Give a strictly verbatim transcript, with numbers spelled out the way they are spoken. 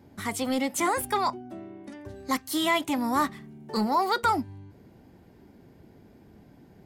始めるチャンスかも。ラッキーアイテムは羽毛布団。